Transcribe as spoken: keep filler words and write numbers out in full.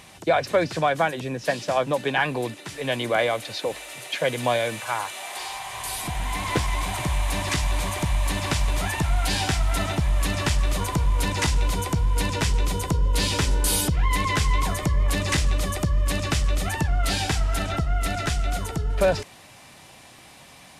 Yeah, I suppose to my advantage in the sense that I've not been angled in any way. I've just sort of treaded my own path. First